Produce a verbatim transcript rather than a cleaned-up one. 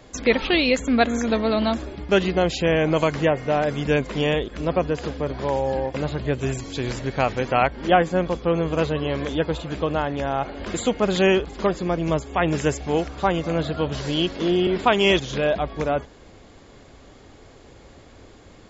Z pierwszej jestem bardzo zadowolona. Rodzi nam się nowa gwiazda, ewidentnie. Naprawdę super, bo nasza gwiazda jest przecież z Bychawy, tak? Ja jestem pod pełnym wrażeniem jakości wykonania. Super, że w końcu Marin ma fajny zespół, fajnie to na żywo brzmi i fajnie jest, że akurat